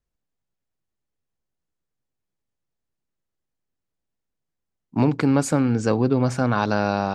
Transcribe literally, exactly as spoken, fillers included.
ممكن مثلا نزوده مثلا على